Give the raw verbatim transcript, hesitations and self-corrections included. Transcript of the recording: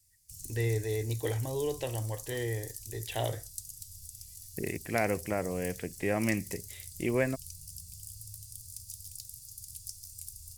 de, de Nicolás Maduro tras la muerte de, de Chávez. Sí, claro, claro, efectivamente. Y bueno,